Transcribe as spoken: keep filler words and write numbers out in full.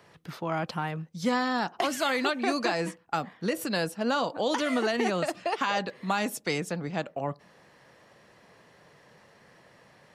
before our time. Yeah. Oh, sorry, not you guys. Um, listeners, hello. Older millennials had MySpace and we had Orkut.